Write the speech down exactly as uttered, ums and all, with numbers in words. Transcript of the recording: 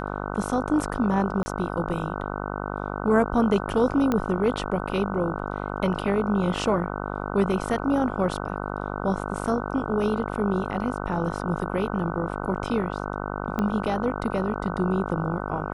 the Sultan's command must be obeyed. Whereupon they clothed me with a rich brocade robe and carried me ashore, where they set me on horseback, whilst the Sultan waited for me at his palace with a great number of courtiers, whom he gathered together to do me the more honor.